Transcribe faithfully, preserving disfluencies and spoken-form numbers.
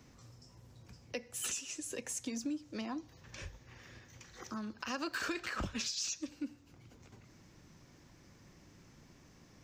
Excuse, excuse me, ma'am? Um, I have a quick question.